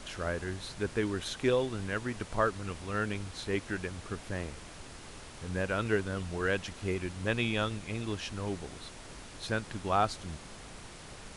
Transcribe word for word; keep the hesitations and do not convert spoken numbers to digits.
writers that they were skilled in every department of learning, sacred and profane, and that under them were educated many young English nobles, sent to Glastonbury